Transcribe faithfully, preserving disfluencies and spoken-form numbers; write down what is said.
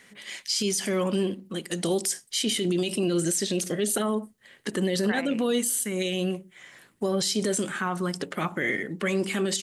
She's her own like adult. She should be making those decisions for herself. But then there's another right. voice saying, well, she doesn't have like the proper brain chemistry